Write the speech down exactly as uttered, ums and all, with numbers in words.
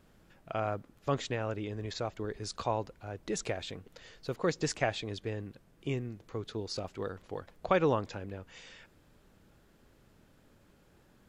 uh, functionality in the new software is called uh, disk caching. So of course disk caching has been in Pro Tools software for quite a long time now.